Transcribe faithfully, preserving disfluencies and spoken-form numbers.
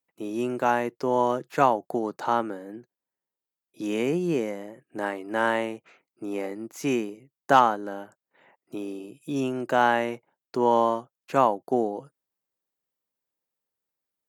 你应该多照顾他们。爷爷奶奶年纪大了，你应该多照顾